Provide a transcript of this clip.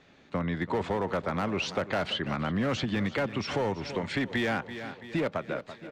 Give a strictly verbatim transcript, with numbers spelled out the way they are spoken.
τον ειδικό φόρο κατανάλωσης στα καύσιμα, να μειώσει γενικά τους φόρους, τον ΦΠΑ. Τι απαντάτε?